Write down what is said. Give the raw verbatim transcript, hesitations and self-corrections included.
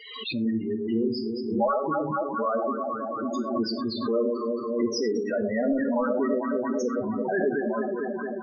It's market this way. It's a dynamic market. It's a competitive market.